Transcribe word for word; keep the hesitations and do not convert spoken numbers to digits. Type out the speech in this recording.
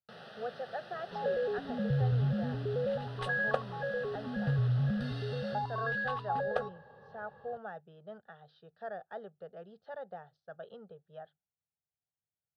Wace ƙasa ce aka fi sani da Dahomey Island? Masarautar Dahomey ta koma Benin a shekarar alif da ɗari tara da saba'in da biyar.